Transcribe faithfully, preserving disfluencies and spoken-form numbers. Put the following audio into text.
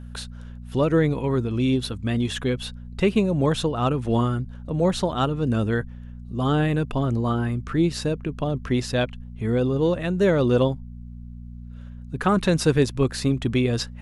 fluttering over the leaves of manuscripts, taking a morsel out of one, a morsel out of another, line upon line, precept upon precept, here a little and there a little. The contents of his book seemed to be as